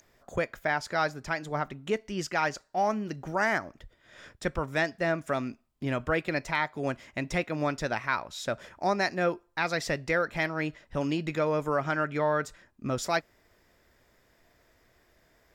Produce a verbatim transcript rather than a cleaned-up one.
quick, fast guys. The Titans will have to get these guys on the ground to prevent them from, you know, breaking a tackle and, and taking one to the house. So on that note, as I said, Derrick Henry, he'll need to go over one hundred yards, most likely.